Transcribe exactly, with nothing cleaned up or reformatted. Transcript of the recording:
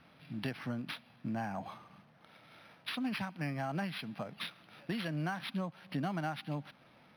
different now. Something's happening in our nation, folks. These are national, denominational